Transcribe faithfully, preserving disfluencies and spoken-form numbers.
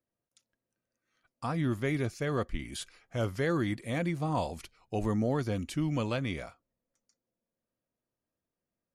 Ayurveda therapies have varied and evolved over more than two millennia.